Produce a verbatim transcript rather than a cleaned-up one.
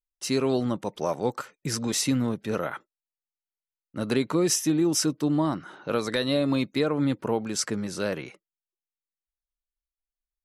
тировал на поплавок из гусиного пера. Над рекой стелился туман, разгоняемый первыми проблесками зари.